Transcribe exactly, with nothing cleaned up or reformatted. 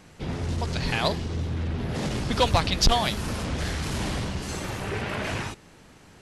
What the hell? We've gone back in time.